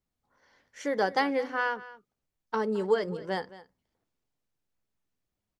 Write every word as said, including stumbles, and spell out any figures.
是的，但是他啊，你问你问。